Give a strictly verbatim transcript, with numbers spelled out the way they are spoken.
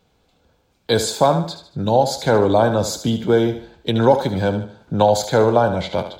Es fand North Carolina Speedway in Rockingham, North Carolina statt.